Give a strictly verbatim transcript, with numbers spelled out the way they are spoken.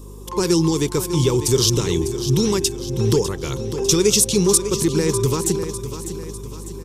Павел Новиков и я утверждаю, думать дорого. Человеческий мозг потребляет двадцать...